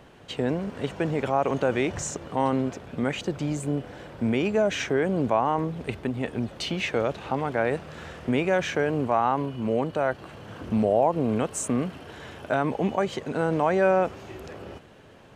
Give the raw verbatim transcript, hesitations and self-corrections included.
Ich bin hier gerade unterwegs und möchte diesen mega schönen, warmen, ich bin hier im T-Shirt, hammergeil, mega schönen, warmen Montagmorgen nutzen, ähm, um euch eine neue